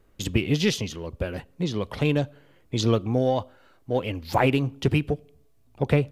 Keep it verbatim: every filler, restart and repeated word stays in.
It, to be, it just needs to look better. It needs to look cleaner. It needs to look more, more inviting to people. Okay?